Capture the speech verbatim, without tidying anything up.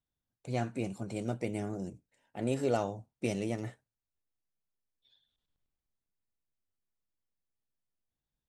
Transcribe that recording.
พยายามเปลี่ยนคอนเทนต์มาเป็นแนวอื่นอันนี้คือเราเปลี่ยนหรือยังนะ